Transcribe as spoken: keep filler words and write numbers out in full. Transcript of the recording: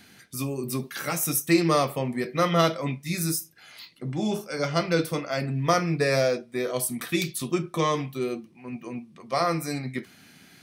so, so krasses Thema von Vietnam hat. Und dieses Buch äh, handelt von einem Mann, der, der aus dem Krieg zurückkommt äh, und, und Wahnsinn gibt.